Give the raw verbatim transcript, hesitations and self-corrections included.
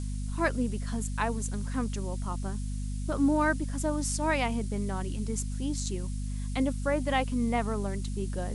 Partly because I was uncomfortable, Papa, but more because I was sorry I had been naughty and displeased you, and afraid that I can never learn to be good.